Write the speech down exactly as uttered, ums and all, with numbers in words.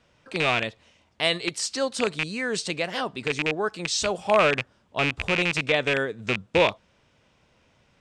working on it. And it still took years to get out because you were working so hard on putting together the book.